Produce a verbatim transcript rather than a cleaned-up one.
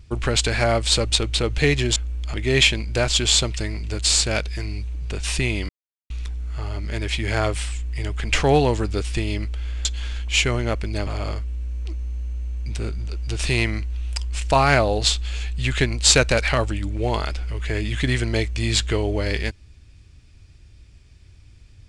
WordPress to have sub sub sub pages navigation, that's just something that's set in the theme. Um, and if you have you know control over the theme showing up in uh, the, the the theme files, you can set that however you want. Okay, you could even make these go away.